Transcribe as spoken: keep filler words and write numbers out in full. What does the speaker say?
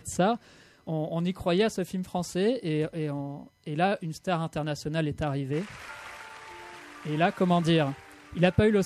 ça. On, on y croyait à ce film français et, et, on, et là, une star internationale est arrivée. Et là, comment dire, il n'a pas eu le